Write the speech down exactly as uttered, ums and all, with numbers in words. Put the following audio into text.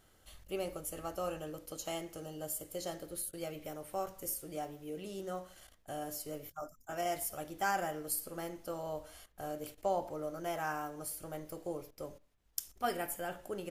Prima in conservatorio nell'Ottocento, nel Settecento tu studiavi pianoforte, studiavi violino, eh, studiavi flauto traverso, la chitarra era lo strumento eh, del popolo, non era uno strumento colto. Poi grazie ad alcuni